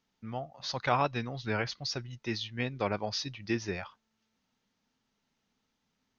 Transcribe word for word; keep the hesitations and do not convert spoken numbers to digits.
Sankara dénonce les responsabilités humaines dans l'avancée du désert.